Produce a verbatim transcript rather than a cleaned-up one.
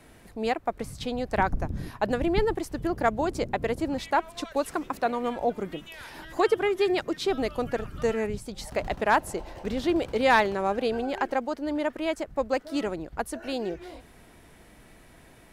мер по пресечению теракта. Одновременно приступил к работе оперативный штаб в Чукотском автономном округе. В ходе проведения учебной контртеррористической операции в режиме реального времени отработаны мероприятия по блокированию, оцеплению